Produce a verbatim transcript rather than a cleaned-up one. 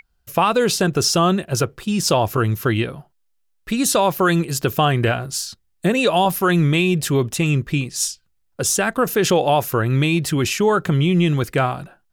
Father sent the Son as a peace offering for you. Peace offering is defined as any offering made to obtain peace, a sacrificial offering made to assure communion with God.